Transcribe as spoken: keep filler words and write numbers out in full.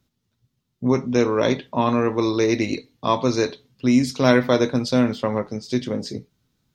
Would the right honourable lady opposite please clarify the concerns from her constituency?